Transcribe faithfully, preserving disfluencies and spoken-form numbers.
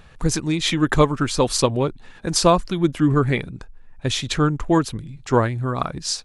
Presently she recovered herself somewhat, and softly withdrew her hand, as she turned towards me, drying her eyes.